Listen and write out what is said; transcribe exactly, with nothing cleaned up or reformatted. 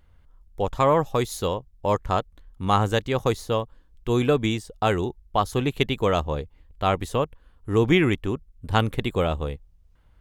পথাৰৰ শস্য অৰ্থাৎ মাহজাতীয় শস্য, তৈলবীজ আৰু পাচলি খেতি কৰা হয়, তাৰ পিছত ৰবি ঋতুত ধান খেতি কৰা হয়।